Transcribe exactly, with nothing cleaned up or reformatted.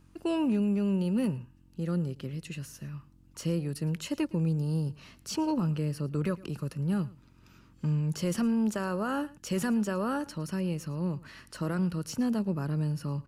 천육십육님은 이런 얘기를 해주셨어요. 제 요즘 최대 고민이 친구 관계에서 노력이거든요. 음, 제삼자와, 제삼자와 저 사이에서 저랑 더 친하다고 말하면서